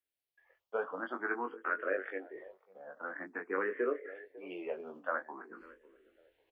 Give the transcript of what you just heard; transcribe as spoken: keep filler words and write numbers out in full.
Entonces, con eso queremos atraer gente, atraer gente aquí a Vallejeros y ya digo, mucha información.